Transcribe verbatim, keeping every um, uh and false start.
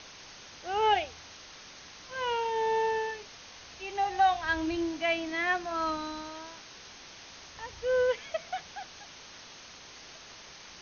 Uy! Uy! Kinulong ang minggay na mo. Ako!